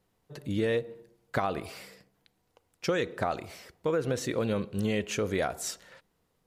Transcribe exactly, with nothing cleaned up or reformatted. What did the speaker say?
je kalich. Čo je kalich? Povedzme si o ňom niečo viac.